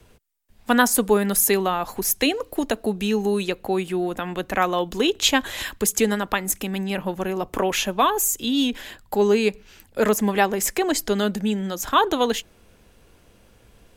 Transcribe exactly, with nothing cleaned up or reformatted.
Вона з собою носила хустинку, таку білу, якою там витирала обличчя, постійно на панський манір говорила «проше вас», і коли розмовляла із кимось, то неодмінно згадувала,